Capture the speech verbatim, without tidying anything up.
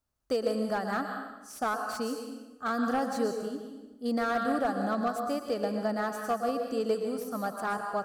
तेलंगाना, साक्षी, आन्ध्र ज्योति, ईनाडु र नमस्ते तेलंगाना सबै तेलुगु समाचार